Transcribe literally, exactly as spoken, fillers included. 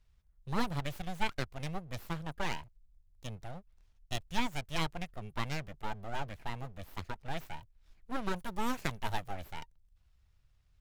মই ভাবিছিলোঁ যে আপুনি মোক বিশ্বাস নকৰে, কিন্তু এতিয়া যেতিয়া আপুনি কোম্পানীৰ বিপদবোৰৰ বিষয়ে মোক বিশ্বাসত লৈছে, মোৰ মনটো বৰ শান্ত হৈ পৰিছে।